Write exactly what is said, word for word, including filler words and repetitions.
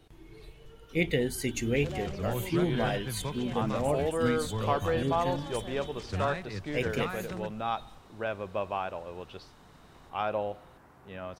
It is situated a few miles to the northeast of carbureted models, you'll be able to start the scooter, but it will not rev above idle. It will just idle, you know,